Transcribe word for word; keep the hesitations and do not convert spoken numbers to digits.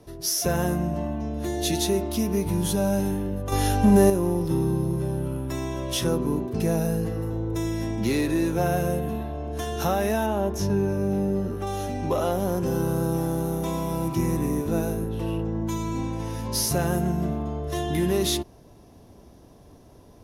Sen çiçek gibi güzel, ne olur çabuk gel, geri ver hayatı bana, geri ver. Sen güneş